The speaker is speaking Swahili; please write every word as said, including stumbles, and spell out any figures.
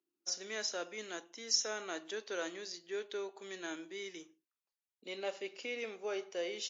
asilimia sabini na tisa na joto la nyuzi joto kumi na mbili. Ninafikiri mvua itaisha